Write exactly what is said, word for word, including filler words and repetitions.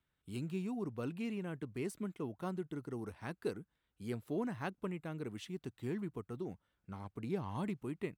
எங்கேயோ ஒரு பல்கேரிய நாட்டு பேஸ்மெண்ட்ல உக்காந்துட்டு இருக்குற ஒரு ஹேக்கர் என் ஃபோன ஹேக் பண்ணிட்டாங்கற விஷயத்த கேள்விப்பட்டதும் நான் அப்படியே ஆடிப் போயிட்டேன்.